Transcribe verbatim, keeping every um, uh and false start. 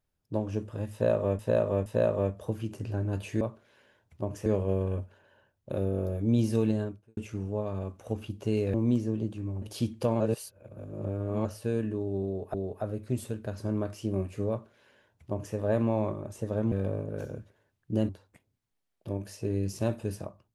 Donc je préfère, heu, faire, heu, faire, heu, profiter de la nature. Donc c'est heu heu, m'isoler un peu, tu vois? Heu, profiter, heu, m'isoler du monde. Petit temps, heu, seul ou ou avec une seule personne maximum, tu vois? Donc c'est vraiment, heu, c'est vraiment, heu, n'imp donc c'est c'est un peu ça.